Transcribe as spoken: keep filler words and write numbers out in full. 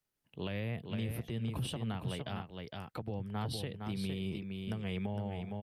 Le ni fatin khusaknak lei ah ka bawm na seh timi na ngei maw?